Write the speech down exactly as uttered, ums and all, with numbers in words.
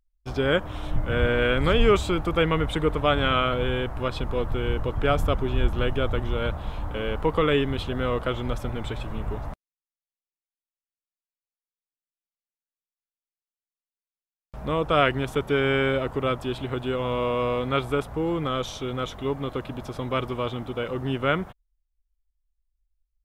dzieje. No i już tutaj mamy przygotowania właśnie pod, pod Piasta, później jest Legia, także po kolei myślimy o każdym następnym przeciwniku. No tak, niestety akurat jeśli chodzi o nasz zespół, nasz, nasz klub, no to kibice są bardzo ważnym tutaj ogniwem.